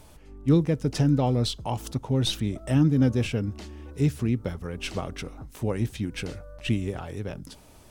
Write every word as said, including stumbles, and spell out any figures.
you'll get the ten dollars off the course fee and, in addition, a free beverage voucher for a future G A I event.